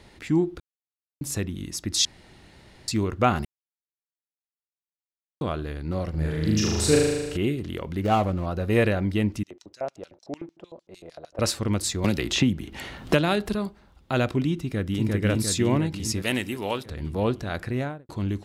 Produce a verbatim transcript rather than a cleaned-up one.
più presenza di specifici urbani alle norme religiose che li obbligavano ad avere ambienti deputati al culto e alla trasformazione dei cibi, dall'altro alla politica di integrazione che si venne di volta in volta a creare con le